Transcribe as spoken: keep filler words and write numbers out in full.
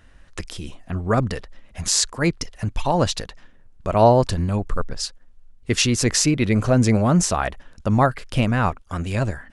the key and rubbed it and scraped it and polished it, but all to no purpose. If she succeeded in cleansing one side, the mark came out on the other.